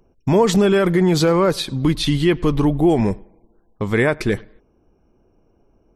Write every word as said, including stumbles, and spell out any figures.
Можно ли организовать бытие по-другому? Вряд ли.